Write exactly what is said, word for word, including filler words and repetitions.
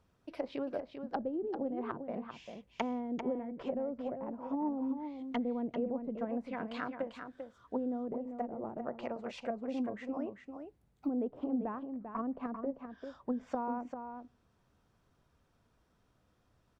because she was a, she was a baby when it happened. When it happened. And, and when our kiddos, when our kiddos were at home, home and they weren't able to join us here on campus, campus, we noticed, we noticed that a lot of our kiddos were struggling emotionally. emotionally. When they came, when they back, came back on campus, on campus we saw, we saw